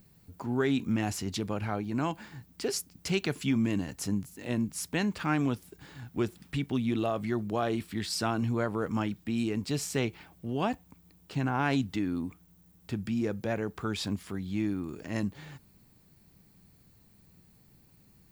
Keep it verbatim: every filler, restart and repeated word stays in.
great message about how, you know, just take a few minutes and and spend time with with people you love, your wife, your son, whoever it might be, and just say, what can I do to be a better person for you? And